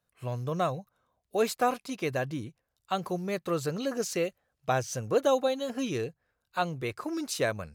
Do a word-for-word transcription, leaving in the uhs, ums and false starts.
लन्दनाव अयस्टार टिकेटआ दि आंखौ मेट्र'जों लोगोसे बासजोंबो दावबायनो होयो आं बेखौ मिथियामोन!